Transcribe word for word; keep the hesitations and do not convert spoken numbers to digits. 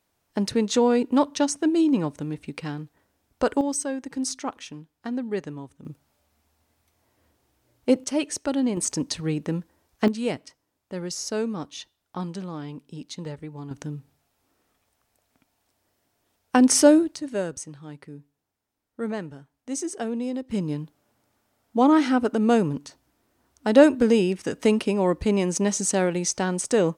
and to enjoy not just the meaning of them if you can, but also the construction and the rhythm of them. It takes but an instant to read them, and yet there is so much underlying each and every one of them. And so to verbs in haiku. Remember, this is only an opinion, one I have at the moment. I don't believe that thinking or opinions necessarily stand still,